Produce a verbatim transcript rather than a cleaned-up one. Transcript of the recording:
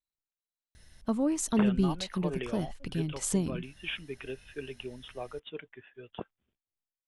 A voice on the beach under the cliff began to sing.